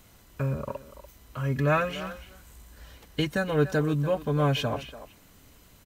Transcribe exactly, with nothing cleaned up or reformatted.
Euh, réglage. Éteindre le tableau de bord pendant la charge.